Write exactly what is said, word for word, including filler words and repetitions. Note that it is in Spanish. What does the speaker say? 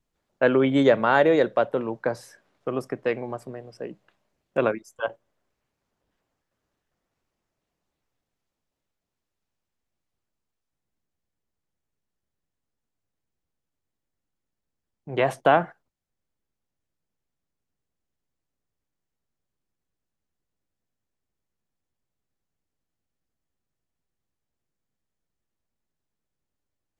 A Luigi y a Mario y al Pato Lucas. Son los que tengo más o menos ahí a la vista. Ya está.